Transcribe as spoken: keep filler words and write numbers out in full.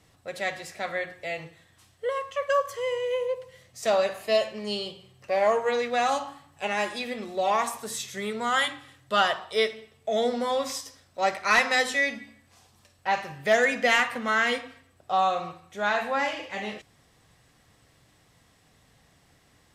which I just covered in electrical tape. So it fit in the barrel really well, and I even lost the streamline, but it almost, like I measured at the very back of my um, driveway, and it